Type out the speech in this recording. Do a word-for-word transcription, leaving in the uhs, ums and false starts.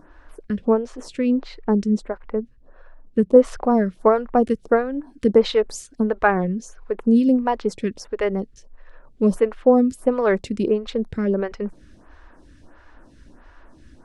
at once strange and instructive, that this square formed by the throne, the bishops, and the barons, with kneeling magistrates within it, was in form similar to the ancient parliament in